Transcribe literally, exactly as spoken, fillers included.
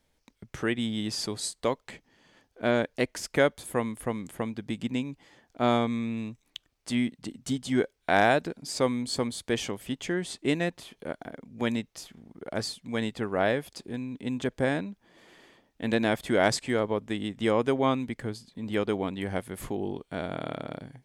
a pretty so stock uh, X-Cup from from from the beginning. Um, do d- did you add some some special features in it uh, when it as when it arrived in, in Japan? And then I have to ask you about the, the other one, because in the other one you have a full uh,